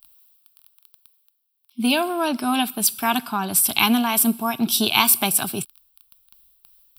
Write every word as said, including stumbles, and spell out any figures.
The overall goal of this protocol is to analyze important key aspects of Ethereum